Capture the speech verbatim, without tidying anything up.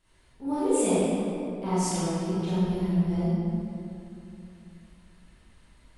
"What is it?" asked Dorothy, jumping out of bed.